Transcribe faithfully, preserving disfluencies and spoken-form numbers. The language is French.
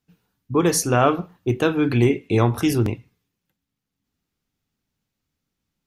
Boleslav est aveuglé et emprisonné.